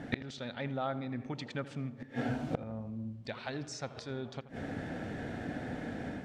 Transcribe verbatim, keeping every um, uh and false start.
Einlagen in den Poti-Knöpfen. Ähm, der Hals hat äh,